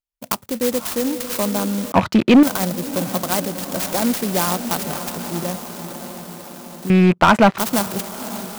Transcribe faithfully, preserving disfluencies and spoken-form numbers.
abgebildet sind, sondern auch die Inneneinrichtung verbreitet das ganze Jahr Fasnachtsgefühle. Die Basler Fasnacht ist